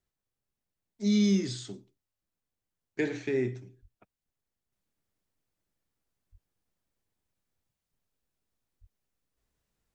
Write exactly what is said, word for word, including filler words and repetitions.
Isso, perfeito.